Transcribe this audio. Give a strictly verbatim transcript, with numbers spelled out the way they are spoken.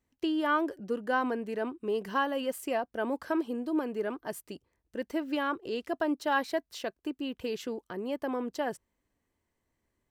तियाङ्ग् दुर्गामन्दिरं मेघालयस्य प्रमुखं हिन्दुमन्दिरम् अस्ति, पृथिव्यां एकपञ्चाशत् शक्तिपीठेषु अन्यतमं च अस्ति।